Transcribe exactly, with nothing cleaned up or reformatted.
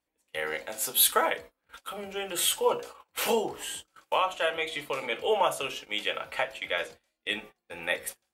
Caring and subscribe. Come and join the squad. Pause. Whilst trying to make sure you follow me on all my social media, and I'll catch you guys in the next